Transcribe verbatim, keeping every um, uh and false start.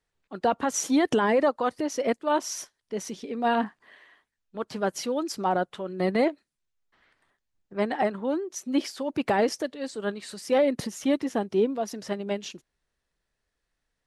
Und da passiert leider Gottes etwas, das ich immer Motivationsmarathon nenne. Wenn ein Hund nicht so begeistert ist oder nicht so sehr interessiert ist an dem, was ihm seine Menschen